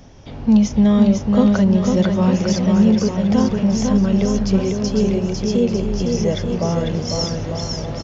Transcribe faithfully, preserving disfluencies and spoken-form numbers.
Не знаю, не знаю, как они взорвались. Они бы так на самолете летели, летели и взорвались.